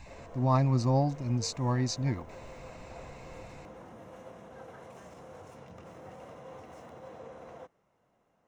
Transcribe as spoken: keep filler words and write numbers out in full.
The wine was old and the stories new.